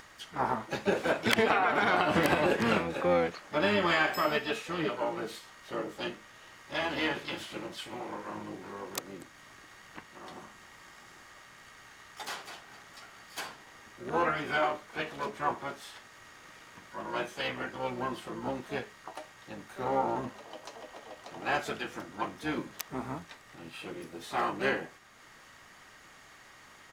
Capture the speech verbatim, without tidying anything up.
Uh-huh. Oh, good. But anyway, I thought I'd just show you all this sort of thing. And here's instruments from all around the world. I mean, uh, rotaries out, piccolo trumpets. One of my favorite old ones from Munke in Cologne. And that's a different one too. Uh-huh. I'll show you the sound there.